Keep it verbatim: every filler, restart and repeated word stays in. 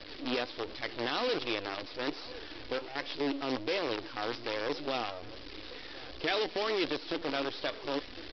Yes, for technology announcements, they're actually unveiling cars there as well. California just took another step closer